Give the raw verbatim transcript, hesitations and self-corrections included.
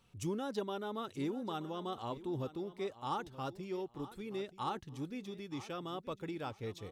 જૂના જમાનામાં એવું માનવામાં આવતું હતું કે આઠ હાથીઓ પૃથ્વીને આઠ જુદી જુદી દિશામાં પકડી રાખે છે.